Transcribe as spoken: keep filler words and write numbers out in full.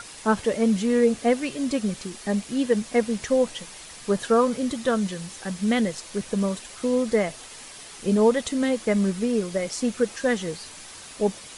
after enduring every indignity and even every torture, were thrown into dungeons and menaced with the most cruel death, in order to make them reveal their secret treasures, or